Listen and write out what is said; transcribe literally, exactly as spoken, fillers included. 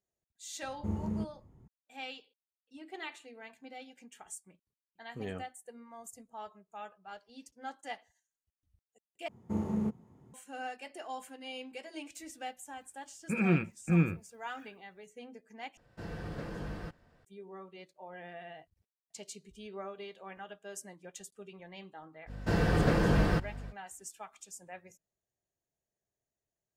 show Google, hey, you can actually rank me there, you can trust me. And I think yeah. that's the most important part about Eat, not the get offer, get the author name, get a link to his websites. That's just like something surrounding everything. The connect, if you wrote it, or uh, ChatGPT wrote it, or another person, and you're just putting your name down there. So you recognize the structures and everything.